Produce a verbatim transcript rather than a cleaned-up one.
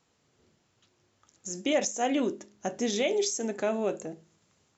сбер салют а ты женишься на кого то